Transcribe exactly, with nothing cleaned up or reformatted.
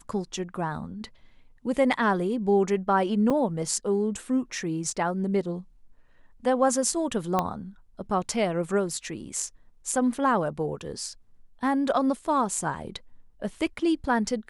cultured ground, with an alley bordered by enormous old fruit trees down the middle. There was a sort of lawn, a parterre of rose trees, some flower borders, and on the far side, a thickly planted